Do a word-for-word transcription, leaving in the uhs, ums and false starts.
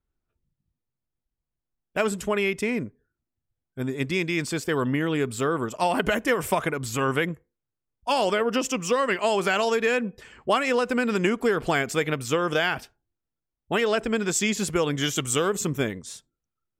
That was in twenty eighteen. And D and D insists they were merely observers. Oh, I bet they were fucking observing. Oh, they were just observing. Oh, is that all they did? Why don't you let them into the nuclear plant so they can observe that? Why don't you let them into the C S I S building to just observe some things?